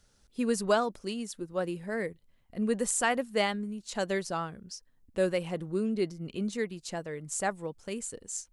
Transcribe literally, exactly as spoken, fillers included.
He was well pleased with what he heard, and with the sight of them in each other's arms, though they had wounded and injured each other in several places.